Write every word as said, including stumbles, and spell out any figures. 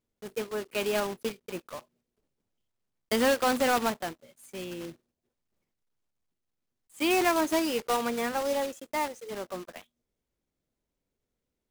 un tiempo que quería un filtrico. Eso que conserva bastante, sí. Sí, lo conseguí, como mañana lo voy a ir a visitar, sí que lo compré.